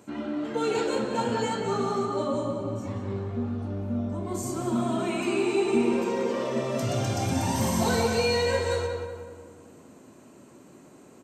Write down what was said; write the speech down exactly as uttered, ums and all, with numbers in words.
Voy a cantarle a todos como soy. Hoy quiero